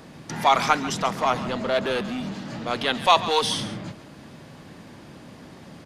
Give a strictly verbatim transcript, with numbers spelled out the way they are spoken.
Farhan Mustafa yang berada di bahagian far post.